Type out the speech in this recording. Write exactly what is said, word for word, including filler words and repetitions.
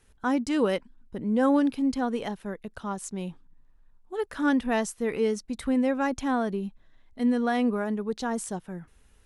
I do it, but no one can tell the effort it costs me. What a contrast there is between their vitality and the languor under which I suffer.